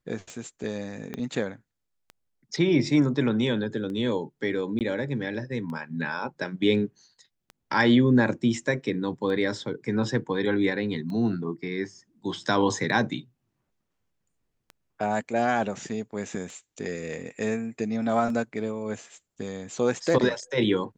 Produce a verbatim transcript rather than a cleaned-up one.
Es este, bien chévere. Sí, sí, no te lo niego, no te lo niego, pero mira, ahora que me hablas de Maná, también hay un artista que no podría, sol- que no se podría olvidar en el mundo, que es Gustavo Cerati. Ah, claro, sí, pues este, él tenía una banda, creo, es este, Soda Soda Stereo. Stereo.